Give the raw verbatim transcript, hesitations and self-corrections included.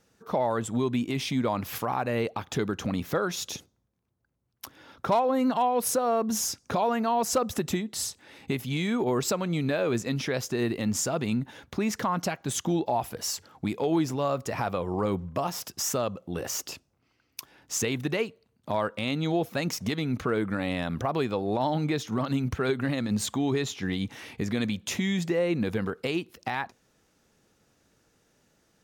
Cards will be issued on Friday, October twenty-first. Calling all subs, calling all substitutes. If you or someone you know is interested in subbing, please contact the school office. We always love to have a robust sub list. Save the date. Our annual Thanksgiving program, probably the longest running program in school history, is going to be Tuesday, November eighth at